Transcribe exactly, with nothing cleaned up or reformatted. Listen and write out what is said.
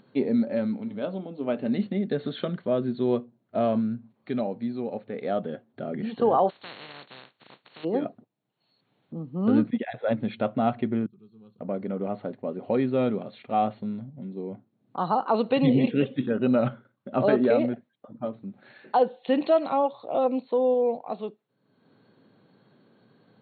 im ähm, Universum und so weiter nicht. Nee, das ist schon quasi so, ähm, genau, wie so auf der Erde dargestellt. So auf ja. Mhm. Das ist jetzt nicht eins zu eins eine Stadt nachgebildet oder sowas, aber genau, du hast halt quasi Häuser, du hast Straßen und so. Aha, also bin ich... Ich mich richtig erinnere, aber okay. ja, mit passen. Also sind dann auch ähm, so, also